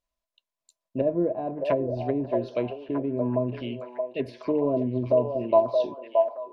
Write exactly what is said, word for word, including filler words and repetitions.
Never advertises razors by shaving a monkey. It's cruel and results in lawsuit.